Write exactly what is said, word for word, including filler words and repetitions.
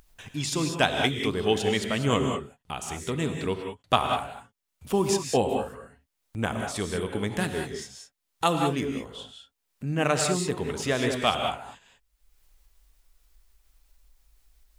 Y soy talento de voz en español, acento neutro para Voice Over, narración de documentales, audiolibros, narración de comerciales para